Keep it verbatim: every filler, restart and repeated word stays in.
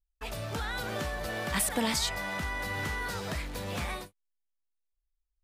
アスプラッシュ。